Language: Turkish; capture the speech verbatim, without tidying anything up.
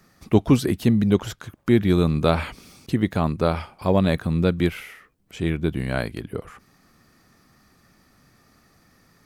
dokuz Ekim bin dokuz yüz kırk bir yılında Kivikan'da, Havana yakınında bir şehirde dünyaya geliyor.